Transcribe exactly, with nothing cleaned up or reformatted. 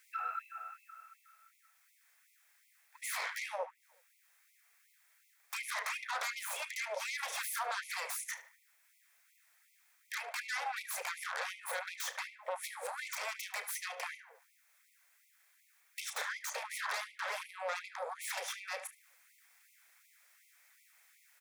Sommerfest. Ein gemeinnütziger Verein sammelt Spenden für wohltätige Zwecke. Ich trage dem Verein bei, um meine Berufsfläche mit